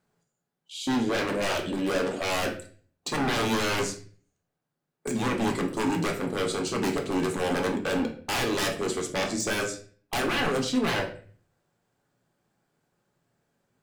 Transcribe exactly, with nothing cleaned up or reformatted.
she's running at you, you haven't had ten more years, you'll be a completely different person, she'll be a completely different woman, and, and I love his response. He says, I ran when she ran.